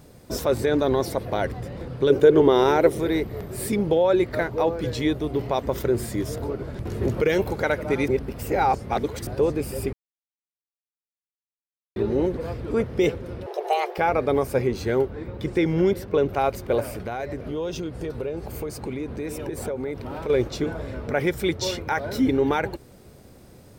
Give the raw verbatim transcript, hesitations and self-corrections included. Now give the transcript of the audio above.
Fazendo a nossa parte, plantando uma árvore simbólica ao pedido do Papa Francisco. O branco caracteriza, tem que ser a APA, todo esse mundo, o I P, que tem a cara da nossa região, que tem muitos plantados pela cidade, e hoje o I P branco foi escolhido especialmente para o plantio, para refletir aqui no marco